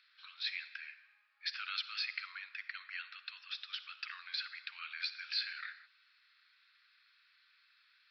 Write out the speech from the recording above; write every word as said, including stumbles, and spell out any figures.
Consciente, estarás básicamente cambiando todos tus patrones habituales del ser.